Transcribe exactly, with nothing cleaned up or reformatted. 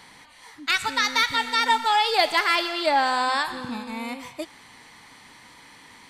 Aku tak takon karo kowe ya Cahayu ya. Heeh.